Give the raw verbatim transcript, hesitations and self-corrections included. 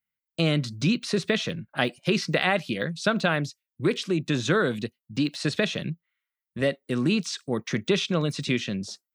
and deep suspicion. I hasten to add here, sometimes richly deserved deep suspicion, that elites or traditional institutions